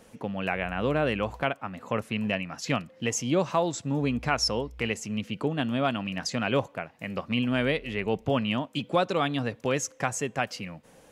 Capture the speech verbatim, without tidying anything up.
como la ganadora del Oscar a Mejor Film de Animación. Le siguió Howl's Moving Castle, que le significó una nueva nominación al Oscar. En dos mil nueve llegó Ponyo y cuatro años después Kase Tachi no.